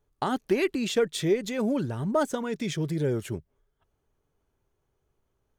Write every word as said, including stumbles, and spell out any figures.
આ તે T shirt છે જે હું લાંબા સમયથી શોધી રહ્યો છું.